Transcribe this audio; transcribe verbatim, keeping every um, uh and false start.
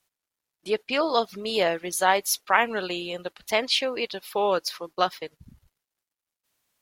The appeal of Mia resides primarily in the potential it affords for bluffing.